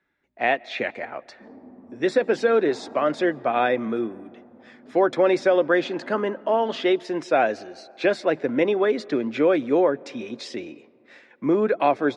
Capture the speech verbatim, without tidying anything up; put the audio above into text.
At checkout. This episode is sponsored by Mood. four twenty celebrations come in all shapes and sizes, just like the many ways to enjoy your T H C. Mood offers